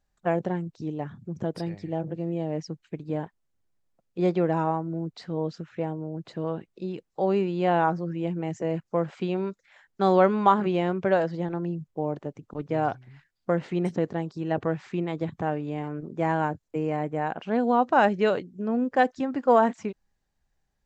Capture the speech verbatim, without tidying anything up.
estar tranquila, no estar Sí, tranquila porque mi bebé sufría. Ella lloraba mucho, sufría mucho y hoy día, a sus diez meses, por fin no duermo más bien, pero eso ya no me importa, tipo, ya ujú, por fin estoy tranquila, por fin ella está bien, ya gatea, ya re guapa. Yo nunca, ¿quién pico va a decir?